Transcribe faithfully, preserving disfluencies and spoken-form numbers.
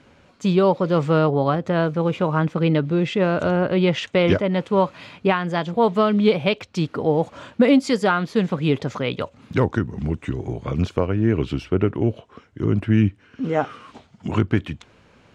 die Jahre davor, da war ich auch einfach in der Büsche äh, gespielt. Ja. Und das war, ja, und sagt, oh, weil mir Hektik auch. Aber insgesamt sind wir hier zufrieden. Ja. Ja, okay, man muss ja auch ganz variieren, sonst wird das auch irgendwie ja. repetitiv.